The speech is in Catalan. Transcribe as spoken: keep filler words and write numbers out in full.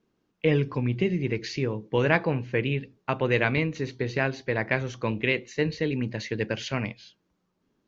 El Comitè de Direcció podrà conferir apoderaments especials per a casos concrets sense limitació de persones.